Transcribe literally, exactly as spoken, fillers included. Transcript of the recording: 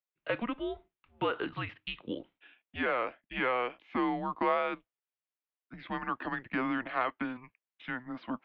equitable, but at least equal. Yeah, yeah. So we're glad these women are coming together and have been doing this work